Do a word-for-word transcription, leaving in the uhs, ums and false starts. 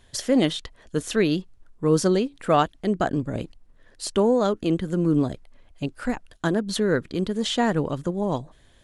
Finished, the three, Rosalie, Trot, and Button-Bright, stole out into the moonlight and crept unobserved into the shadow of the wall.